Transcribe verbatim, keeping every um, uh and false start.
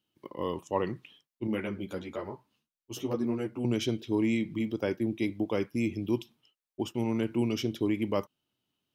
Foreign, तो madam Mika जी कामा। उसके बाद इन्होंने टू नेशन थ्योरी भी बताई थी, उनकी एक बुक आई थी हिंदुत्व, उसमें उन्होंने टू नेशन थ्योरी की बात